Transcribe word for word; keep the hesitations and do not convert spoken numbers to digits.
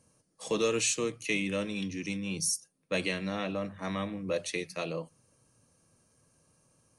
خدا رو شکر که ایران اینجوری نیست، وگرنه الان هممون بچه طلاق.